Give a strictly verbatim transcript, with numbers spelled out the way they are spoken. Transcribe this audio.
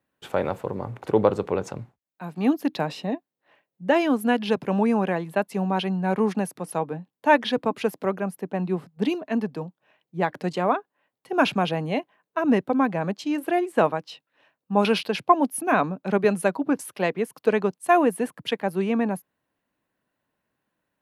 Fajna forma, którą bardzo polecam. A w międzyczasie dają znać, że promują realizację marzeń na różne sposoby, także poprzez program stypendiów Dream and Do. Jak to działa? Ty masz marzenie, a my pomagamy Ci je zrealizować. Możesz też pomóc nam, robiąc zakupy w sklepie, z którego cały zysk przekazujemy na